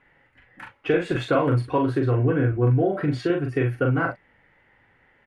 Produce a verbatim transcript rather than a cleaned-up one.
Joseph Stalin's policies on women were more conservative than that.